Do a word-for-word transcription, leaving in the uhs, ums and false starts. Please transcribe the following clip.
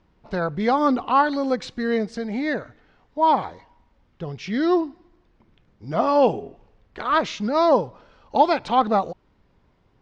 there beyond our little experience in here. Why? Don't you? No. Gosh, no. All that talk about